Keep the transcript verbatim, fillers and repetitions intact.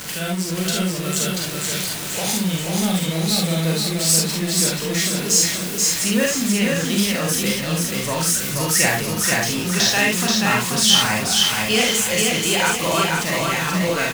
Dann sollte man Wochen, Monate lang das statistisch durchschnitt. Sie hörten hier Berichte aus der Sozialgestalt von Markus Schreiber. Er ist S P D-Abgeordneter in Hamburg.